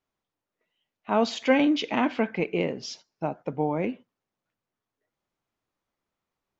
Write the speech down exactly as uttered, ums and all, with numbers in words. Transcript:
"How strange Africa is," thought the boy.